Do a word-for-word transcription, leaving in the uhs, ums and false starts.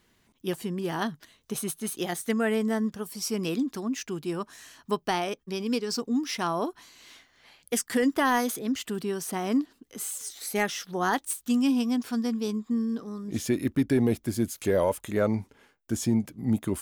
Ja, für mich auch. Das ist das erste Mal in einem professionellen Tonstudio. Wobei, wenn ich mich da so umschaue, es könnte ein A S M-Studio sein. Es ist sehr schwarz, Dinge hängen von den Wänden. Und ich, seh, ich bitte, ich möchte das jetzt gleich aufklären. Das sind Mikrofone.